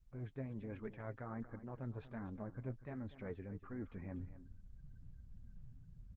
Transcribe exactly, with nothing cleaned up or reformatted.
Those dangers which our guide could not understand I could have demonstrated and proved to him.